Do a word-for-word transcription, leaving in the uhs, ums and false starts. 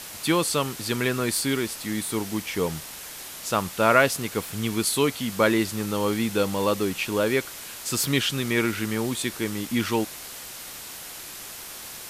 тесом, земляной сыростью и сургучом. Сам Тарасников, невысокий, болезненного вида молодой человек, со смешными рыжими усиками и желтыми